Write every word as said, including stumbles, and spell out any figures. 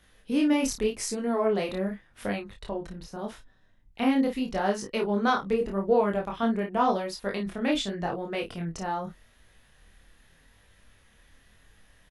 He may speak sooner or later, Frank told himself, and if he does, it will not be the reward of a hundred dollars for information that will make him tell.